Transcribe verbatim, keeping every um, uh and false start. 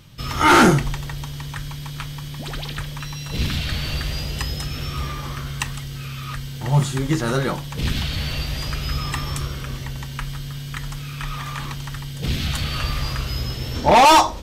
어, 이게 잘 달려. 어!